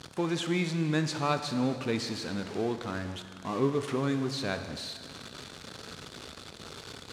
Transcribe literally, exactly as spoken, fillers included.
For this reason, men's hearts in all places and at all times are overflowing with sadness.